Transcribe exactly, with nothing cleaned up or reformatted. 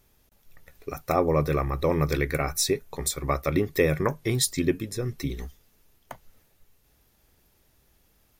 La tavola della Madonna delle Grazie, conservata all'interno, è in stile bizantino.